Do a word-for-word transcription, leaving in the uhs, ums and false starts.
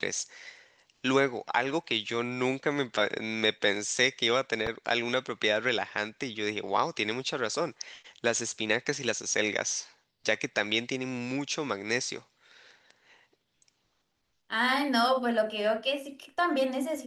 tres. Luego, algo que yo nunca me, pa- me pensé que iba a tener alguna propiedad relajante y yo dije, wow, tiene mucha razón. Las espinacas y las acelgas, ya que también tienen mucho magnesio. Ay, no, pues lo que veo que sí que también necesito